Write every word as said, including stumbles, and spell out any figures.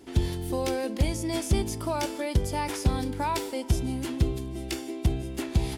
For a business, it's corporate tax on profits new.